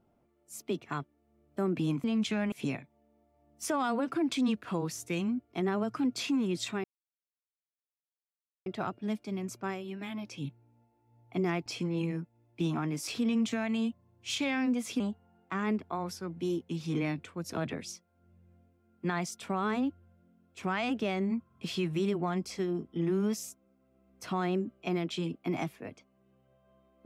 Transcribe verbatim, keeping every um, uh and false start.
Speak up. Don't be in danger and fear. So I will continue posting, and I will continue trying to uplift and inspire humanity. And I continue being on this healing journey, sharing this healing, and also be a healer towards others. Nice try. Try again if you really want to lose time, energy, and effort.